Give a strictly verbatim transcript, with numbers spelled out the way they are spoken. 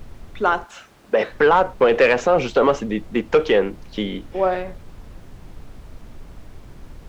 plate. Ben, plate, pas intéressant, justement, c'est des, des tokens qui... Ouais.